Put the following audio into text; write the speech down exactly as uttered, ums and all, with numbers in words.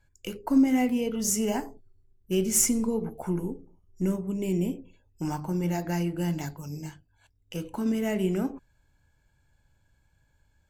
Ekkomera ly'e Luzira lye lisinga obukulu n'obunene mu makomera ga Uganda gonna. Ekkomera lino